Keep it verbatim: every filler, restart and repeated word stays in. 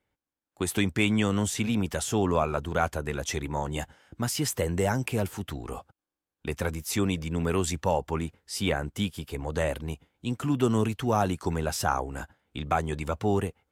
Questo impegno non si limita solo alla durata della cerimonia, ma si estende anche al futuro. Le tradizioni di numerosi popoli, sia antichi che moderni, includono rituali come la sauna, il bagno di vapore